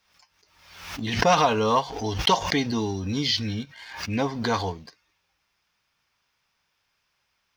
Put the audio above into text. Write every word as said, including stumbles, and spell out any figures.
Il part alors au Torpedo Nijni Novgorod.